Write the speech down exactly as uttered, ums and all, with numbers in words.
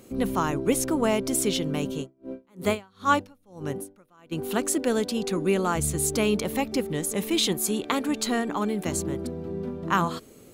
signify risk-aware decision-making, and they are high performance, providing flexibility to realize sustained effectiveness, efficiency, and return on investment. Our